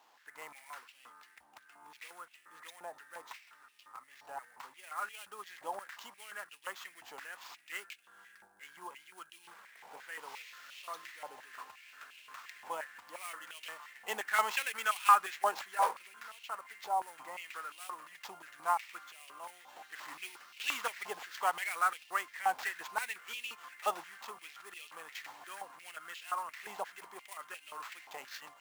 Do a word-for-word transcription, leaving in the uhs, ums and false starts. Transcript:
the game on Hall of Fame. Just go in, just go in that direction. I missed that one, but yeah, all you gotta do is just go in, keep going in that direction with your left stick, and you you would do the fadeaway. That's all you gotta do. But y'all already know, man. In the comments, y'all let me know how this works for y'all, because you know I try to put y'all on game, but a lot of YouTubers do not put y'all on. If you're new, please don't forget to subscribe. Man, I got a lot of great content that's not in any other YouTubers videos, man, that you don't want to miss out on. Please don't forget to be a part of that notification